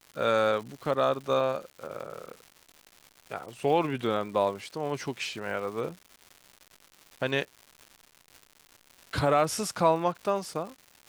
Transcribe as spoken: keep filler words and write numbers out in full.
Eee, bu kararı da eee, yani zor bir dönemde almıştım ama çok işime yaradı. Hani kararsız kalmaktansa